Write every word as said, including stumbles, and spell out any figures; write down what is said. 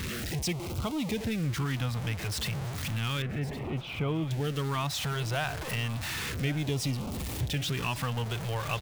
it's a probably a good thing Drury doesn't make this team. You know, it, it, it shows where the roster is at, and maybe does he potentially offer a little bit more up